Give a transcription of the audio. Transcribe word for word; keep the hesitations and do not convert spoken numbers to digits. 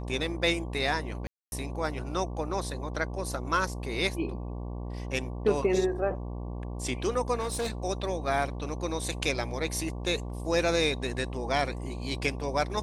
tienen veinte años, veinticinco años, no conocen otra cosa más que esto. Sí. Entonces, si tú no conoces otro hogar, tú no conoces que el amor existe fuera de, de, de tu hogar y, y que en tu hogar no